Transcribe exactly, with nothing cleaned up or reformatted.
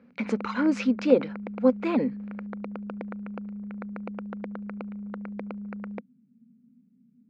And suppose he did, what then?